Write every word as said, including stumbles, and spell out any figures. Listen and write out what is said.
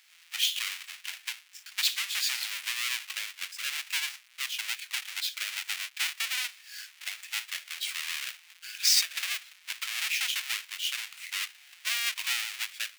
Second, the conditions of the upper sonic flow increase the effect